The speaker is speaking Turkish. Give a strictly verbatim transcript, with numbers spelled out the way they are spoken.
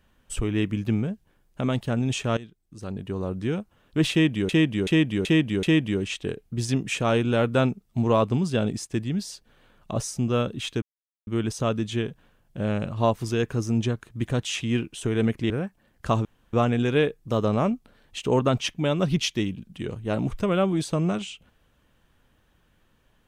söyleyebildim mi? Hemen kendini şair zannediyorlar diyor. Ve şey diyor, şey diyor, şey diyor, şey diyor, şey diyor işte bizim şairlerden muradımız yani istediğimiz aslında işte böyle sadece e, hafızaya kazınacak birkaç şiir söylemekle kahvehanelere dadanan işte oradan çıkmayanlar hiç değil diyor. Yani muhtemelen bu insanlar